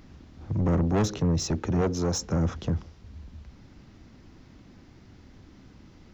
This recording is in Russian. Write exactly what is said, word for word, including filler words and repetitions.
барбоскины секрет заставки